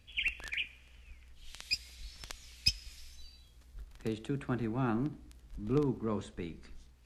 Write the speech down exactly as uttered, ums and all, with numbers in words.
Page two twenty-one, blue grosbeak.